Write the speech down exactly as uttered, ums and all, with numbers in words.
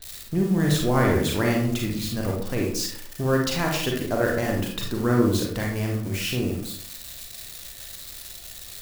Numerous wires ran to these metal plates and were attached at the other end to the rows of dynamic machines.